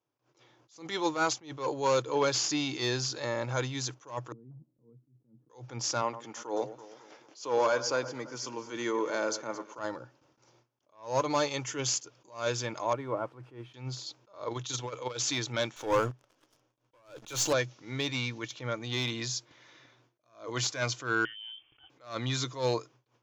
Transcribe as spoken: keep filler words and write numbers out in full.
Some people have asked me about what O S C is and how to use it properly. O S C stands for Open Sound Control. So I decided to make this little video as kind of a primer. A lot of my interest lies in audio applications, uh, which is what O S C is meant for. Uh, just like MIDI, which came out in the eighties, uh, which stands for uh, Musical